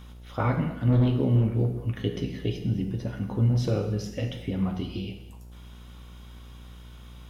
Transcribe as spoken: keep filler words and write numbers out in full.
Fragen, Anregungen, Lob und Kritik richten Sie bitte an kundenservice at firma punkt de.